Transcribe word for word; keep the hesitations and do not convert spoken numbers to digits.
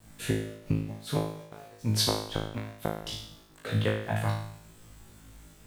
für so ein Könnt ihr einfach